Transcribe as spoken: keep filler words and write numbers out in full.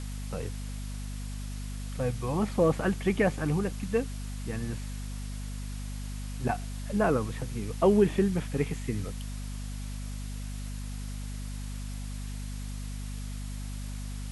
طيب. طيب بص، هو سؤال تريكي اساله لك كده يعني بس. لا لا لا مش هتجيبه. اول فيلم في تاريخ السينما.